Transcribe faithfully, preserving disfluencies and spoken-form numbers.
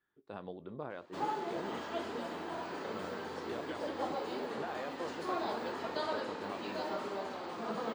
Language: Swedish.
det här med Odenberg att det gick. Nej, jag får inte